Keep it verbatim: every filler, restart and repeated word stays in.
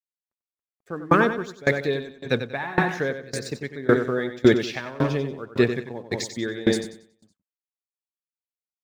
From my perspective, the bad trip is typically referring to a challenging or difficult experience